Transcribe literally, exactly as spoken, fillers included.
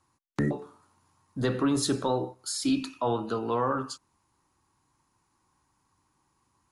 The principal seat of the lord